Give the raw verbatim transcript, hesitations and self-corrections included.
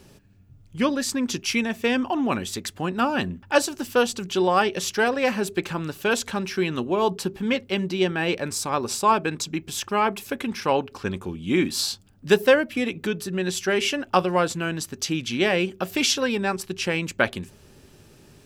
You're listening to Tune F M on one oh six point nine. As of the first of July, Australia has become the first country in the world to permit M D M A and psilocybin to be prescribed for controlled clinical use. The Therapeutic Goods Administration, otherwise known as the T G A, officially announced the change back in